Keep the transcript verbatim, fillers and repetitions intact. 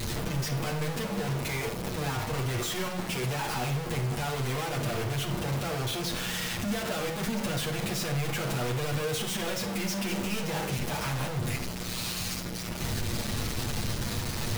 principalmente porque la proyección que ella ha intentado llevar a través de sus portavoces y a través de filtraciones que se han hecho a través de las redes sociales es que ella está adelante.